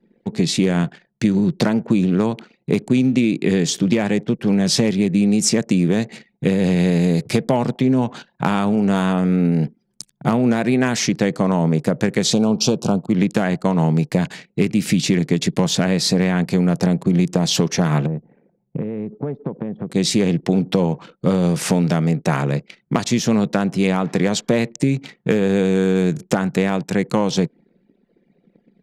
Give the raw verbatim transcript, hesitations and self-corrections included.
che sia più tranquillo, e quindi eh, studiare tutta una serie di iniziative eh, che portino a una, mh, a una rinascita economica, perché se non c'è tranquillità economica è difficile che ci possa essere anche una tranquillità sociale. E questo penso che sia il punto eh, fondamentale, ma ci sono tanti altri aspetti, eh, tante altre cose